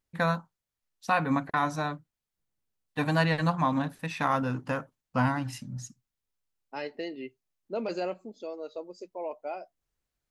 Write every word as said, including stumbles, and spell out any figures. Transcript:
aquela, sabe, uma casa de alvenaria normal, não é fechada até lá em cima, assim. Ah, entendi. Não, mas ela funciona, é só você colocar.